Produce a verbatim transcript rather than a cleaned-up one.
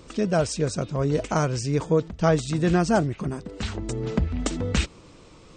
که در سیاست‌های ارضی خود تجدید نظر می‌کند.